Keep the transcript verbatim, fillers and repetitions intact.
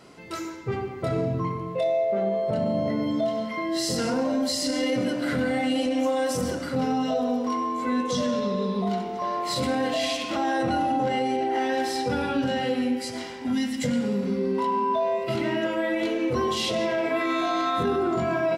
Some say the crane was the culprit too, stretched by the weight as her legs withdrew, carrying the cherry, the